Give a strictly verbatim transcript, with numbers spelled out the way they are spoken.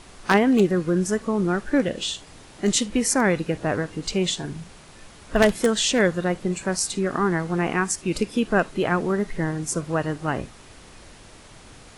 I am neither whimsical nor prudish, and should be sorry to get that reputation. But I feel sure that I can trust to your honor when I ask you to keep up the outward appearance of wedded life.